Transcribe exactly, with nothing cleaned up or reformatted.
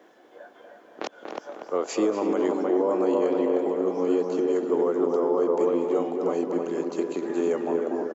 Афина, марихуана, я не курю, но я тебе говорю, давай перейдем к моей библиотеке, где я могу